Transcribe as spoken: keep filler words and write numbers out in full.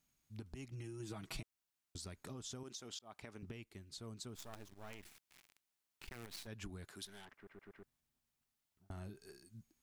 the big news on camera was like, oh, so-and-so saw Kevin Bacon, so-and-so saw his wife, Kara Sedgwick, who's an actress. Uh,